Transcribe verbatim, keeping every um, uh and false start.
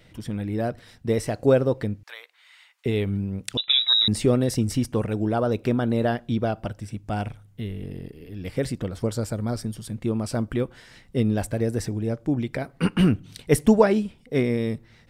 constitucionalidad de ese acuerdo que entre eh, menciones, insisto, regulaba de qué manera iba a participar eh, el ejército, las Fuerzas Armadas en su sentido más amplio, en las tareas de seguridad pública. Estuvo ahí, eh,